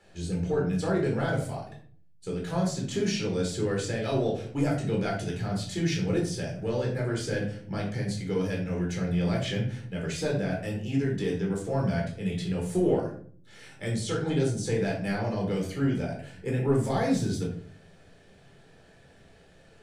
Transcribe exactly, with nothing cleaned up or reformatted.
which is important. It's already been ratified. So the constitutionalists who are saying, oh, well, we have to go back to the Constitution, what it said. Well, it never said Mike Pence could go ahead and overturn the election, never said that, and either did the Reform Act in eighteen oh four. And certainly doesn't say that now, and I'll go through that. And it revises the